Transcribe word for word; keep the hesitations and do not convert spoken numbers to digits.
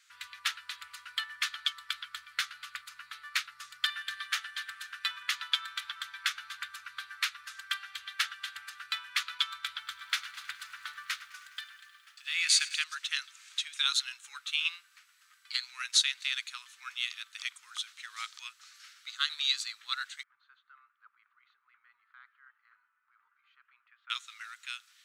Today is September tenth, two thousand fourteen, and we're in Santa Ana, California at the headquarters of Pure Aqua. Behind me is a water treatment system that we've recently manufactured and we will be shipping to South America.